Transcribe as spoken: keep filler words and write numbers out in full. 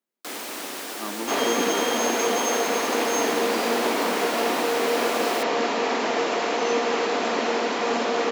À un moment.